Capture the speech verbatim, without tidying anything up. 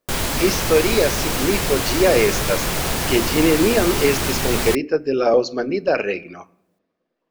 Historia signifo ĝia estas, ke ĝi neniam estis konkerita de la Osmanida Regno.